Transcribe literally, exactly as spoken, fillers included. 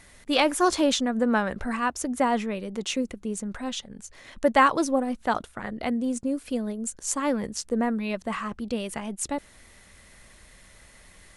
The exaltation of the moment perhaps exaggerated the truth of these impressions, but that was what I felt, friend, and these new feelings silenced the memory of the happy days I had spent.